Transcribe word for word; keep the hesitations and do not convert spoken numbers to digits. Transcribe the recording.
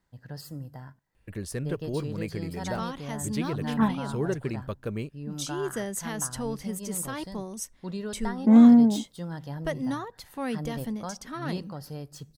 네, 그렇습니다. சென்ற போர் முனைகளிலெல்லாம் விஜயலட்சுமி சோழர்களின் பக்கமே. Jesus has told his disciples to watch, but not for a definite time.